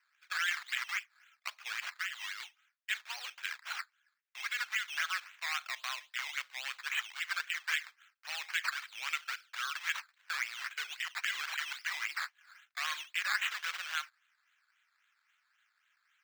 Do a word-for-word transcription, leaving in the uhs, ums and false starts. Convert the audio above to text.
There is maybe a place for you in politics. Even if you've never thought about being a politician, even if you think politics is one of the dirtiest things that we do as human beings, um, it actually doesn't have